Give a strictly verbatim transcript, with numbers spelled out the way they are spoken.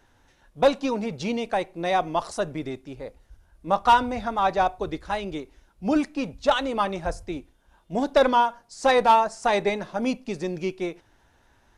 बल्कि उन्हें जीने का एक नया मकसद भी देती है। मकाम में हम आज आपको दिखाएंगे मुल्क की जानी मानी हस्ती मोहतरमा सैयदा सैयदेन हमीद की जिंदगी के